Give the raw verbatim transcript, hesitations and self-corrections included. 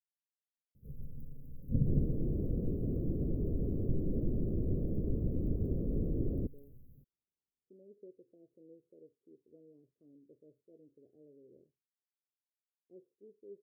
She made sure to fasten a new set of teeth one last time before spreading to the elevator. As Screwface